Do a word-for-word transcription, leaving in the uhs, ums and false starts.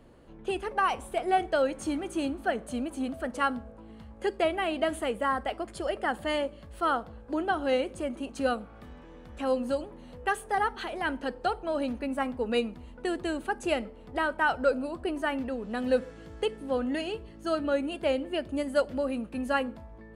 thì thất bại sẽ lên tới chín mươi chín phẩy chín mươi chín phần trăm. Thực tế này đang xảy ra tại các chuỗi cà phê, phở, bún bò Huế trên thị trường. Theo ông Dũng, các startup hãy làm thật tốt mô hình kinh doanh của mình, từ từ phát triển, đào tạo đội ngũ kinh doanh đủ năng lực, tích vốn lũy rồi mới nghĩ đến việc nhân rộng mô hình kinh doanh.